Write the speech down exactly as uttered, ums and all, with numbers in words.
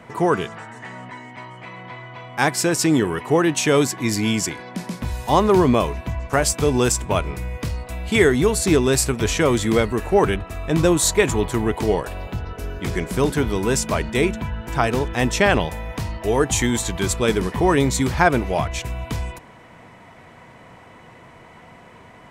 Recorded. Accessing your recorded shows is easy. On the remote, press the List button. Here you'll see a list of the shows you have recorded and those scheduled to record. You can filter the list by date, title, and channel, or choose to display the recordings you haven't watched.